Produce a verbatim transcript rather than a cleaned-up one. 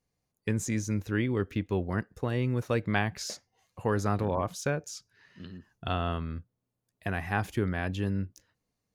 in season three where people weren't playing with like max horizontal offsets. Mm-hmm. Um, and I have to imagine